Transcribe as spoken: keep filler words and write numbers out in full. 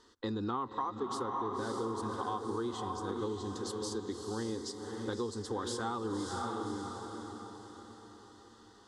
In the nonprofit sector, that goes into operations, that goes into specific grants, that goes into our salaries.